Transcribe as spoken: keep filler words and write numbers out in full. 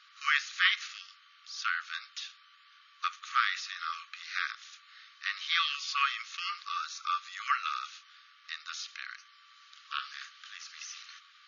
who is faithful servant of Christ in our behalf, and he also informed us of your love in the Spirit. Amen. Please be seated.